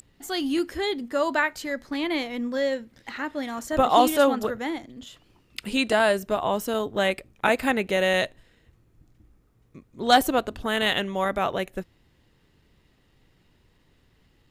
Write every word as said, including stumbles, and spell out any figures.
It's like you could go back to your planet and live happily and all stuff, but, but also he just wants w- revenge. He does, but also like I kind of get it. Less about the planet and more about like the